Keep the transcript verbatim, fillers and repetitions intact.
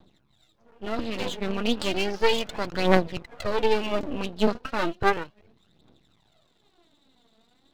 noherejwe muri gereza yitwaga ya Victoria yo mu mujyi wa Kampala